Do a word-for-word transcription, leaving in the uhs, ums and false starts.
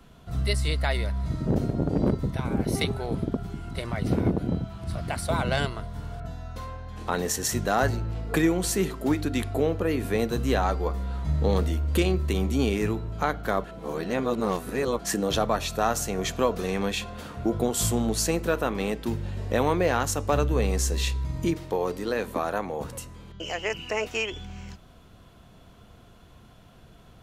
Desse jeito aí, ó. Tá, secou, não tem mais água. Só tá só a lama. A necessidade criou um circuito de compra e venda de água, onde quem tem dinheiro acaba. Olha, meu novela. Se não já bastassem os problemas, o consumo sem tratamento é uma ameaça para doenças e pode levar à morte. A gente tem que